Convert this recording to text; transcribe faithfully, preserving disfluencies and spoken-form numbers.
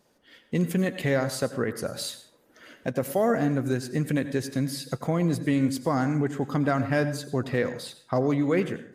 Infinite chaos separates us. At the far end of this infinite distance, a coin is being spun, which will come down heads or tails. How will you wager?